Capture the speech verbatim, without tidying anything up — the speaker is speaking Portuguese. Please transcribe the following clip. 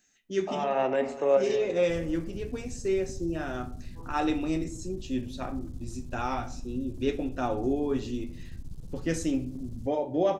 E eu queria, ah, na história. É, eu queria conhecer, assim, a, a Alemanha nesse sentido, sabe? Visitar, assim, ver como está hoje. Porque, assim, boa